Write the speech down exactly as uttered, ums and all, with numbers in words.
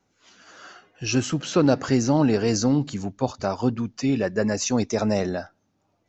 Je soupçonne à présent les raisons qui vous portent à redouter la damnation éternelle.